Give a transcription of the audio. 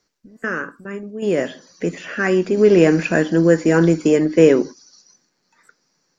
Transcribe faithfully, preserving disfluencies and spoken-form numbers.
Na, mae'n wir, bydd rhaid i William rhoi'r newyddion iddi yn fyw.